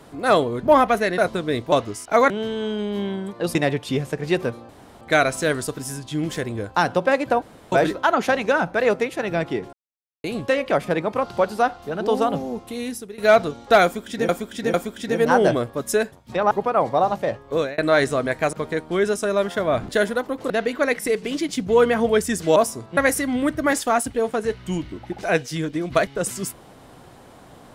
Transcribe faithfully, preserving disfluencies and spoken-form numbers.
Não, bom, rapaziada, tá também, Podos. Agora... Hum... Eu sei, né, de Uchiha, você acredita? Cara, server, só preciso de um Sharingan. Ah, então pega então. Vai... Ah, não, Sharingan? Pera aí, eu tenho Sharingan aqui. Tem? Tem aqui, ó, Sharingan pronto, pode usar. Eu não tô uh, usando. Que isso, obrigado. Tá, eu fico te devendo, eu fico te devendo, eu fico te devendo uma, pode ser? Tem lá, culpa não, vai lá na fé. Ô, oh, é nóis, ó, minha casa, qualquer coisa, é só ir lá me chamar. Te ajuda a procurar. Ainda bem que o Alex é bem gente boa e me arrumou esses moços. Vai ser muito mais fácil pra eu fazer tudo. Tadinho, eu dei um baita susto.